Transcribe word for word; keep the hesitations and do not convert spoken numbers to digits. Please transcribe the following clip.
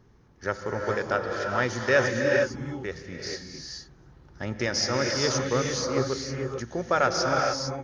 Já foram coletados mais de dez mil perfis. A intenção é que este banco sirva de comparação